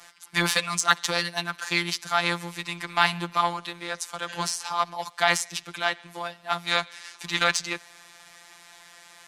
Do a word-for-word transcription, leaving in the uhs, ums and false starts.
Wir befinden uns aktuell in einer Predigtreihe, wo wir den Gemeindebau, den wir jetzt vor der Brust haben, auch geistlich begleiten wollen. Ja, wir, für die Leute, die jetzt